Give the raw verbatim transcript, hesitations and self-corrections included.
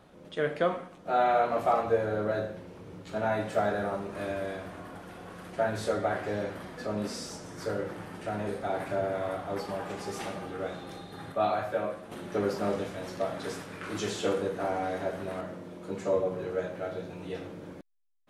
Do you reckon? Um, I found the red, and I tried it on uh, trying to serve back uh, Tony's serve, trying to hit it back. Uh, I was more consistent with the red, but I felt there was no difference. But just it just showed that I had more control over the red rather than the yellow.